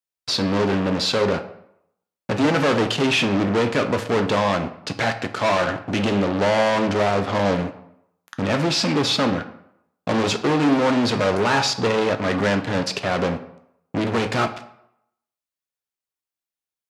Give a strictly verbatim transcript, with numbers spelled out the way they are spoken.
in northern Minnesota. At the end of our vacation, we'd wake up before dawn to pack the car and begin the long drive home. And every single summer, on those early mornings of our last day at my grandparents' cabin, we'd wake up